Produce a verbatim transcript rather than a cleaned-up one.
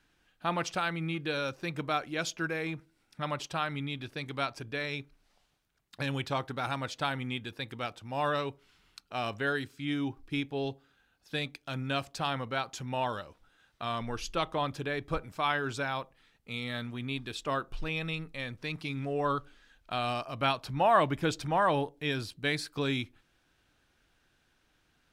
how much time you need to think about yesterday, how much time you need to think about today, and we talked about how much time you need to think about tomorrow. Uh, very few people think enough time about tomorrow. Um, we're stuck on today putting fires out, and we need to start planning and thinking more uh, about tomorrow, because tomorrow is basically